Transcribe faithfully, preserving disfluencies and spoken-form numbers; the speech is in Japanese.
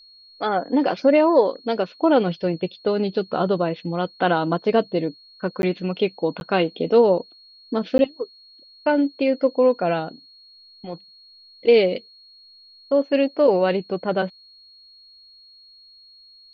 まあ、なんかそれを、なんかそこらの人に適当にちょっとアドバイスもらったら間違ってる確率も結構高いけど、まあそれを直感っていうところから持って、そうすると割と正